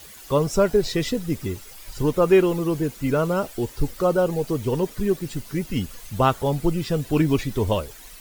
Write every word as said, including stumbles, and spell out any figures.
কনসার্টের শেষের দিকে শ্রোতাদের অনুরোধে তিরানা ও থুক্কাদার মতো জনপ্রিয় কিছু কৃতি বা কম্পোজিশন পরিবেশিত হয়।